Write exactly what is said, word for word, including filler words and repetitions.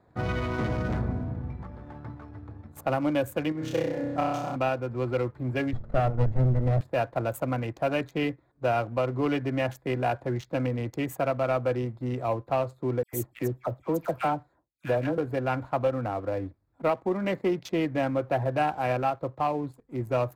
سلامونه ستړي مشه. بعد د دوه زره پنځه ویشت کال د جون د میاشتې اتلسمه نیټه ده چې د غبرګولې د میاشتې له اته ویشتمې نیټې سره برابرېږي او تاسو له اس بي اس پښتو څخه د نوی زیلاند خبرونه اورئ. راپورونه ښیي چې د متحده ایالاتو پوځ اضافي